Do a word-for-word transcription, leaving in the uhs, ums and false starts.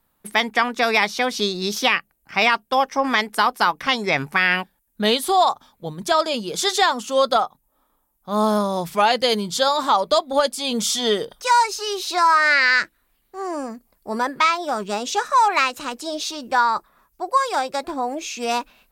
一分钟就要休息一下，还要多出门走走看远方。没错，我们教练也是这样说的。哎呦 ，Friday 你真好，都不会近视。就是说啊，嗯，我们班有人是后来才近视的，不过有一个同学，